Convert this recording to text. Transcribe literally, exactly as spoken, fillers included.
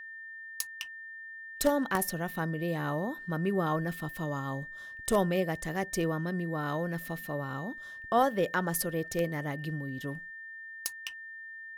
Tom acora family yao, mami wao na baba wao. Tom e gatagati wa mami wao na baba wao, othe amacorete na rangi mũirũ.